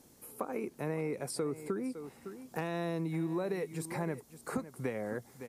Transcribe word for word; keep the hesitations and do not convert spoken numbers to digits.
fight N A S O three, and you let it just kind of cook there.